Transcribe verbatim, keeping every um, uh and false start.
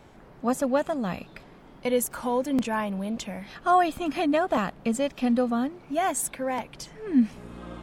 What's the weather like? It is cold and dry in winter. Oh, I think I know that. Is it Kendall Van? Yes, correct. Hmm.